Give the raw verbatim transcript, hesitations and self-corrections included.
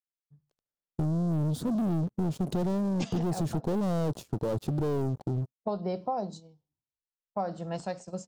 Hum, não sabia. Eu achei que era, podia ser chocolate, chocolate branco. Poder pode. Pode, mas só que se você